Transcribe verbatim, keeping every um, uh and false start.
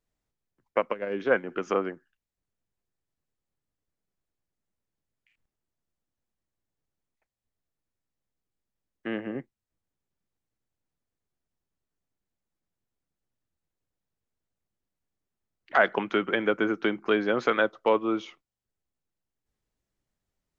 Papagaio é gênio, pensou assim. Uhum. Ah, como tu ainda tens a tua inteligência, né? Tu podes.